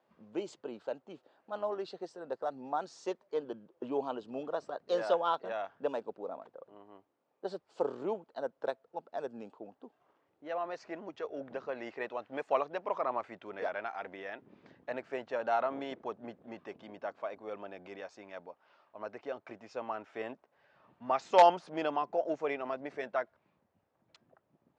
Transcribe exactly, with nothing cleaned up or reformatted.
wees-preventief. Maar nou lees je gisteren in de krant, man zit in de Johannes Moengrastraat in ja, zijn wagen, ja. de Maikopura maakt uit. Mm-hmm. Dus het verruwt en het trekt op en het neemt gewoon toe. Ja, maar misschien moet je ook de gelegenheid, want me volgt dit programma via toen jaar naar R B N. En ik vind je daarom mee pot met ik van ik wil meneer Geria Singh hebben. Omdat ik je een kritische man vind. Maar soms, mijn man komt overeen, omdat ik vind dat